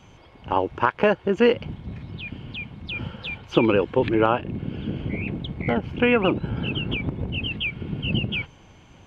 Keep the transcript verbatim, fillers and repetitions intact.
alpaca, is it? Somebody will put me right. There's three of them.